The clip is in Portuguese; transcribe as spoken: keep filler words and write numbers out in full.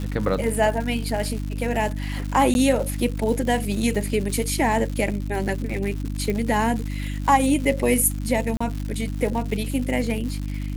Tinha quebrado. Exatamente, ela tinha quebrado. Aí eu fiquei puta da vida, fiquei muito chateada, porque era meu andar que minha mãe tinha me dado. Aí, depois de haver uma, de ter uma briga entre a gente,